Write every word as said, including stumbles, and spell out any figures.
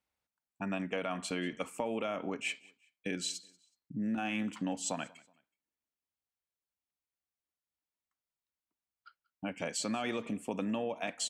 and then go down to the folder which is named Norsonic. Okay, so now you're looking for the N O R X